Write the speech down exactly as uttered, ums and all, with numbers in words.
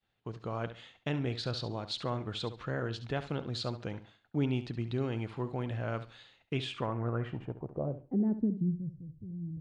with God and makes us a lot stronger. So prayer is definitely something we need to be doing if we're going to have a strong relationship with God. And that's what Jesus was doing in the